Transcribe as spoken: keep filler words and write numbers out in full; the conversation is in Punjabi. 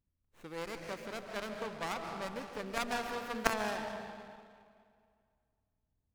ਸਵੇਰੇ ਕਸਰਤ ਕਰਨ ਤੋਂ ਬਾਅਦ ਮੈਨੂੰ ਚੰਗਾ ਮਹਿਸੂਸ ਹੁੰਦਾ ਹੈ।